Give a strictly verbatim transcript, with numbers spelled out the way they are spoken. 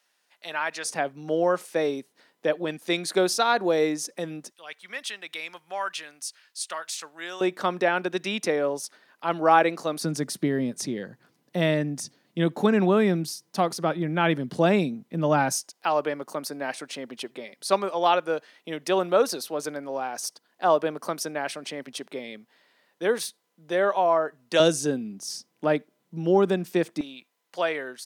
And I just have more faith that when things go sideways and, like you mentioned, a game of margins starts to really come down to the details, I'm riding Clemson's experience here. And, you know, Quinnen Williams talks about, you know, not even playing in the last Alabama-Clemson national championship game. Some, a lot of the, you know, Dylan Moses wasn't in the last Alabama-Clemson national championship game. There's, there are dozens, like more than fifty players